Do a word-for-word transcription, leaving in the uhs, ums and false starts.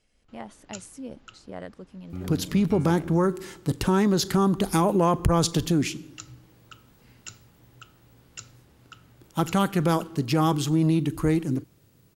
Yes, I see it, she added, looking into it. Puts people back to work. The time has come to outlaw prostitution. I've talked about the jobs we need to create and the